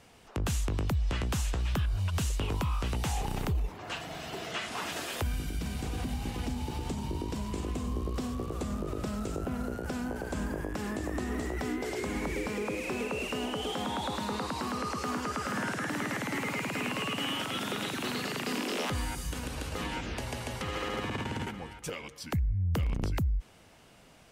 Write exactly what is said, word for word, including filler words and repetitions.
Immortality.